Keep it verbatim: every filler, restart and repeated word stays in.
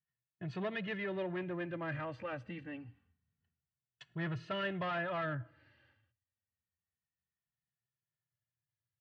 And so let me give you a little window into my house last evening. We have a sign by our